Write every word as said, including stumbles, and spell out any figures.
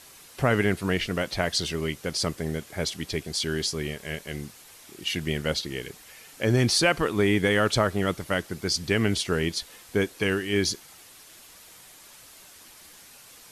private information about taxes are leaked, that's something that has to be taken seriously and, and should be investigated. And then separately, they are talking about the fact that this demonstrates that there is